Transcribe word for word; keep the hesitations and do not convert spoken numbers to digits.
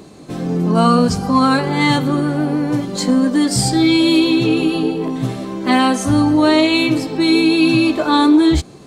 Flows forever to the sea as the waves beat on the shore.